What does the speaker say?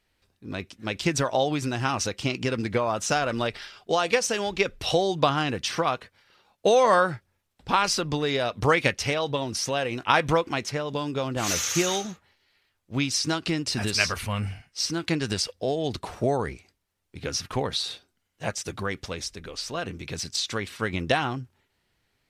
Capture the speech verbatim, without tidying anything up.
My my kids are always in the house. I can't get them to go outside. I'm like, well, I guess they won't get pulled behind a truck or possibly uh, break a tailbone sledding. I broke my tailbone going down a hill. We snuck into that's this. That's never fun. Snuck into this old quarry because, of course, that's the great place to go sledding because it's straight friggin' down.